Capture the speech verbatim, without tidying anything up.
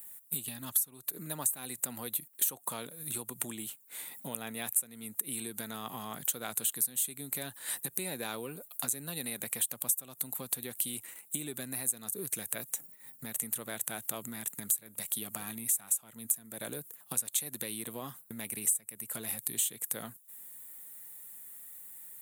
Igen, abszolút. Nem azt állítom, hogy sokkal jobb buli online játszani, mint élőben a, a csodálatos közönségünkkel, de például az egy nagyon érdekes tapasztalatunk volt, hogy aki élőben nehezen az ötletet, mert introvertáltabb, mert nem szeret bekiabálni száz harminc ember előtt, az a chatbe írva megrészegedik a lehetőségtől.